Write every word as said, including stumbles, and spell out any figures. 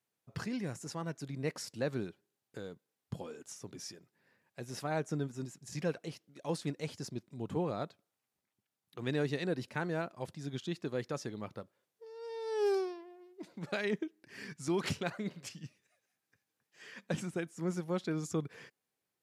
Aprilias, das waren halt so die Next-Level-Prolls, äh, so ein bisschen. Also es war halt so eine, so eine, es sieht halt echt aus wie ein echtes mit Motorrad. Und wenn ihr euch erinnert, ich kam ja auf diese Geschichte, weil ich das hier gemacht habe. Weil so klangen die. Also das heißt, du musst dir vorstellen, das ist so ein